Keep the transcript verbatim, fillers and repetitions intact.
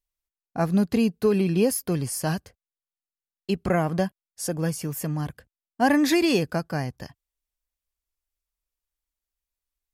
А внутри то ли лес, то ли сад. И правда, согласился Марк, оранжерея какая-то.